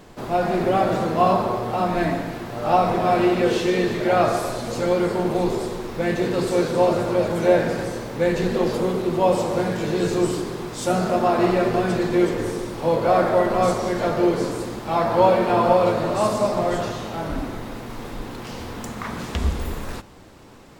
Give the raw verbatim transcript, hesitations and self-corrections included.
Pai livrai-nos do mal. Amém. Ave Maria, cheia de graça, o Senhor é convosco. Bendita sois vós entre as mulheres, bendito é o fruto do vosso ventre, Jesus. Santa Maria, Mãe de Deus, rogai por nós, pecadores, agora e na hora de nossa morte.